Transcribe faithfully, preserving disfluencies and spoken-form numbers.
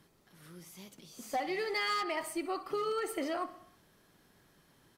Vous êtes ici. Salut Luna, merci beaucoup, c'est gentil.